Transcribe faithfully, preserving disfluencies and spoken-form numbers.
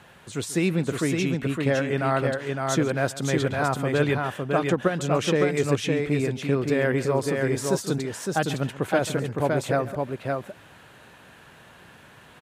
is receiving the free G P care in Ireland to an estimated half a million. Doctor Brendan O'Shea is a G P in Kildare. He's also the Assistant Adjunct Professor in Public Health.